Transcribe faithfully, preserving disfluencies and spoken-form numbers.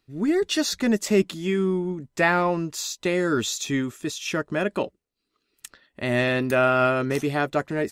We're just going to take you downstairs to Fist Shark Medical. And uh, maybe have Doctor Knight